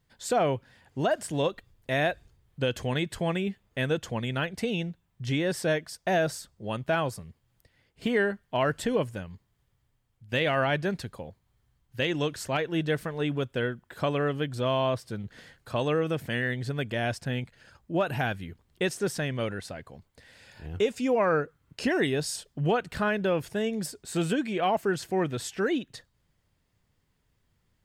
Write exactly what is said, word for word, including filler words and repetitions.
So let's look at the twenty twenty and the twenty nineteen G S X S one thousand. Here are two of them. They are identical. They look slightly differently with their color of exhaust and color of the fairings and the gas tank, what have you. It's the same motorcycle. Yeah. If you are curious what kind of things Suzuki offers for the street,